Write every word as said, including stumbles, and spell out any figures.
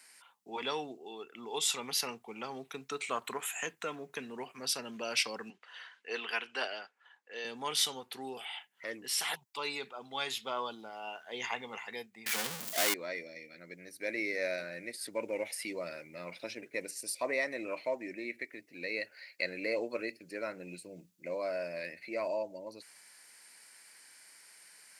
ولو الأسرة مثلًا كلّها ممكن تطلع تروح في حتّة، ممكن نروح مثلًا بقى شرم، الغردقة، آآ مرسى مطروح، حلو. الساحل الطيب، أمواج بقى والّا أي حاجة من الحاجات دي، فاهم؟ أيوه، أيوه، أيوه. أنا بالنسبة لي آه، نِفْسي برضه أروح سيوة، ما رُحتهاش قبل كده، بس أصحابي يعني اللي راحوها بيقولوا لي فكرة اللي هي يعني اللي هي overrated زيادة عن اللزوم، اللي هو فيها آه مناظر